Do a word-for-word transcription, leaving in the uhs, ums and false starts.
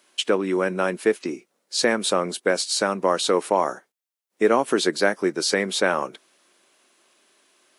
W N nine fifty, Samsung's best soundbar so far. It offers exactly the same sound,